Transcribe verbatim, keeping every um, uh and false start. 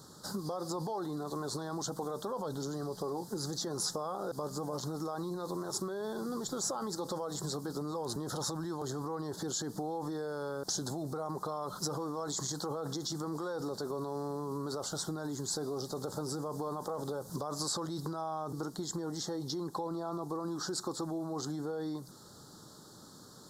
bardzo boli, natomiast no ja muszę pogratulować drużynie Motoru zwycięstwa, bardzo ważne dla nich, natomiast my, no myślę, że sami zgotowaliśmy sobie ten los. Niefrasobliwość w obronie w pierwszej połowie, przy dwóch bramkach, zachowywaliśmy się trochę jak dzieci we mgle, dlatego no, my zawsze słynęliśmy z tego, że ta defensywa była naprawdę bardzo solidna. Brkić miał dzisiaj dzień konia, no bronił wszystko, co było możliwe i